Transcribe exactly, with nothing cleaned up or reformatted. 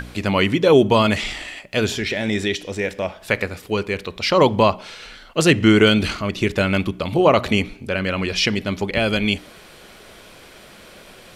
Itt a mai videóban először is elnézést azért a fekete foltért ott a sarokba. Az egy bőrönd, amit hirtelen nem tudtam hova rakni, de remélem, hogy ez semmit nem fog elvenni.